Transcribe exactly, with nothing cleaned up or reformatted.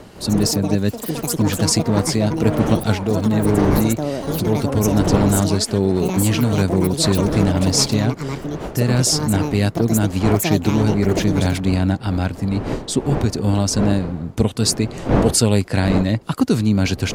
osemdesiatdeväť, s tým, že tá situácia prepukla až do hnevu ľudí. Bolo to porovnateľné naozaj s tou nežnou revolúciou, tie námestia. Teraz na piatok, na výročie, druhé výročie vraždy Jana a Martiny sú opäť ohlásené protesty po celej krajine. Ako to vníma, že to